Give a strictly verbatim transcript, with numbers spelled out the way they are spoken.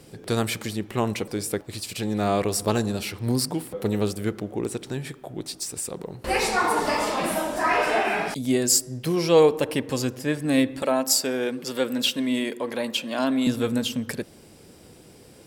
To nam się później plącze. To jest takie ćwiczenie na rozwalenie naszych mózgów, ponieważ dwie półkule zaczynają się kłócić ze sobą. Też mam coś dla Ciebie. Jest dużo takiej pozytywnej pracy z wewnętrznymi ograniczeniami, z wewnętrznym krytykiem.